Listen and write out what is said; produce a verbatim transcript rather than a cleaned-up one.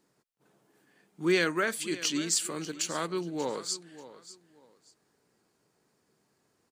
We are refugees from the tribal wars.